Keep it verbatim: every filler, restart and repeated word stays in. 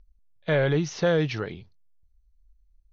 Early surgery